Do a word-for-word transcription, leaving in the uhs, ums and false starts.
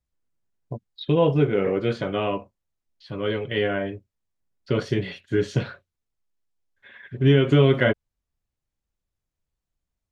说到这个，我就想到想到用 A I 做心理咨询，你有这种感？